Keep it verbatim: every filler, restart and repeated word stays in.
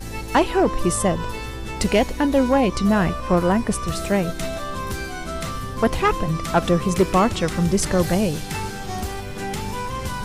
"I hope," he said, "to get underway tonight for Lancaster Strait." What happened after his departure from Disco Bay?